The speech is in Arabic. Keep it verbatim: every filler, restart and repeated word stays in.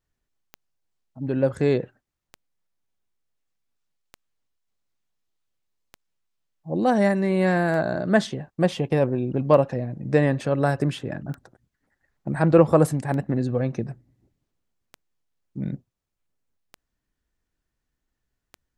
الحمد لله بخير. والله يعني آه، ماشية ماشية كده بال- بالبركة، يعني الدنيا إن شاء الله هتمشي يعني أكتر. أنا الحمد لله خلص امتحانات من أسبوعين كده. مم.